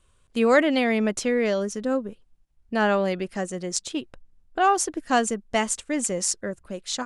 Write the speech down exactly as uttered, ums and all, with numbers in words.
The ordinary material is adobe, not only because it is cheap, but also because it best resists earthquake shock.